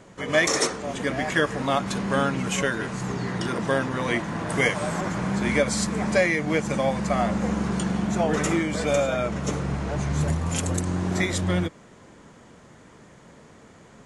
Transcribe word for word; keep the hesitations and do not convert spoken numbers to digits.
We make it, but you got to be careful not to burn the sugar. It'll burn really quick. So you got to stay with it all the time. So we're going to use uh, a teaspoon.